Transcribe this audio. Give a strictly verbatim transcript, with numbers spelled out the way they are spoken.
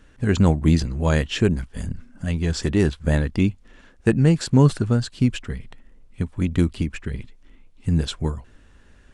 There is no reason why it shouldn't have been. I guess it is vanity that makes most of us keep straight, if we do keep straight in this world.